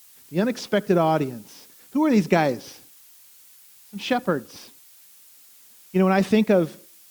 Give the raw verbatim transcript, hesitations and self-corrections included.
The unexpected audience. Who are these guys? Some shepherds. You know, when I think of